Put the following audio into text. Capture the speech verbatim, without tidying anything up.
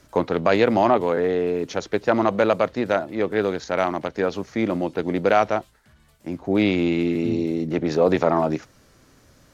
contro il Bayern Monaco, e ci aspettiamo una bella partita. Io credo che sarà una partita sul filo, molto equilibrata, in cui gli episodi faranno la differenza.